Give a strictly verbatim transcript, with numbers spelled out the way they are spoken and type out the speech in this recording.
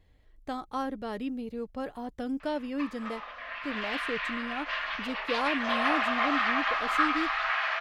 तां हर बारी मेरे उप्पर आतंक हावी होई जंदा ऐ ते में सोचनी आं जे क्या नेहा जीवन रूप असें गी